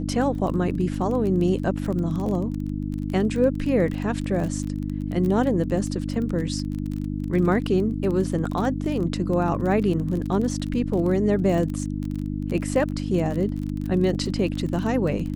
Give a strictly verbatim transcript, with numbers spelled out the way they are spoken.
tell what might be following me up from the hollow, Andrew appeared half-dressed, and not in the best of tempers, remarking it was an odd thing to go out riding when honest people were in their beds, except, he added, I meant to take to the highway.